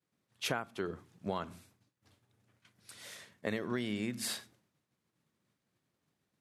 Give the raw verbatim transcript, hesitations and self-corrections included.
chapter one. And it reads,